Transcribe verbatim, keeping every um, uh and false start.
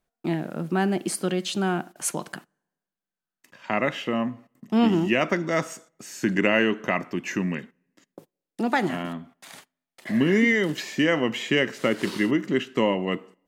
в мене історична сводка. Хорошо. Угу. Я тогда сыграю карту чумы. Ну, понятно. Мы все вообще, кстати, привыкли, что вот